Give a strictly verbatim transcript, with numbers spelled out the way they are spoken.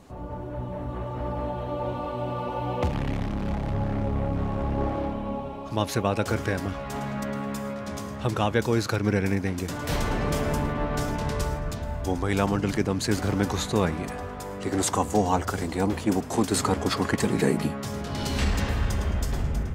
हम आपसे वादा करते हैं माँ, हम काव्या को इस घर में रहने नहीं देंगे। वो महिला मंडल के दम से इस घर में घुस तो आई है, लेकिन उसका वो हाल करेंगे हम कि वो खुद इस घर को छोड़ के चली जाएगी।